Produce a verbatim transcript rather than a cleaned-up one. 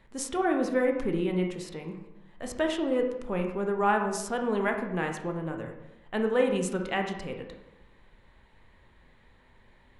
The story was very pretty and interesting, especially at the point where the rivals suddenly recognized one another, and the ladies looked agitated.